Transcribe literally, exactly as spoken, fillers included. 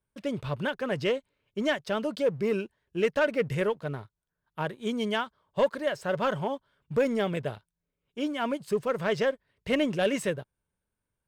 ᱛᱮᱧ ᱵᱷᱟᱵᱱᱟᱜ ᱠᱟᱱᱟ ᱡᱮ ᱤᱧᱟᱹᱜ ᱪᱟᱸᱫᱚᱠᱤᱭᱟᱹ ᱵᱤᱞ ᱞᱮᱛᱟᱲᱜᱮ ᱰᱷᱮᱨᱚᱜ ᱠᱟᱱᱟ, ᱟᱨ ᱤᱧ ᱤᱧᱟᱹᱜ ᱦᱚᱠ ᱨᱮᱭᱟᱜ ᱥᱟᱨᱵᱷᱟᱨ ᱦᱚᱸ ᱵᱟᱹᱧ ᱧᱟᱢ ᱮᱫᱟ ᱾ ᱤᱧ ᱟᱢᱤᱡ ᱥᱩᱯᱟᱨᱵᱷᱟᱭᱡᱟᱨ ᱴᱷᱮᱱᱤᱧ ᱞᱟᱹᱞᱤᱥ ᱮᱫᱟ ᱾